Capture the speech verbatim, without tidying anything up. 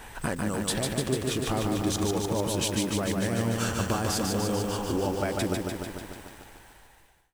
I know technically I should probably just go across the street right now and buy some oil, walk back to the